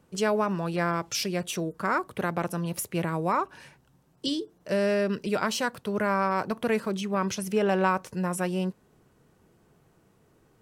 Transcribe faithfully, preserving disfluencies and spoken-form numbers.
Działa moja przyjaciółka, która bardzo mnie wspierała i y, Joasia, która, do której chodziłam przez wiele lat na zajęcia